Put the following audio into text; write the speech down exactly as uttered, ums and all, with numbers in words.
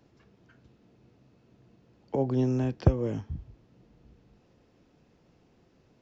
огненное тв